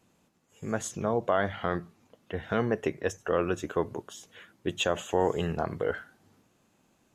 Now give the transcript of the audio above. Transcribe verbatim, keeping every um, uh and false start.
He must know by heart the Hermetic astrological books, which are four in number.